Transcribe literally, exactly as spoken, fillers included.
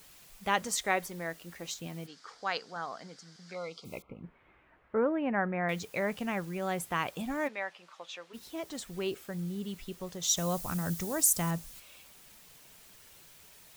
That describes American Christianity quite well, and it's very convicting. Early in our marriage, Eric and I realized that in our American culture, we can't just wait for needy people to show up on our doorstep.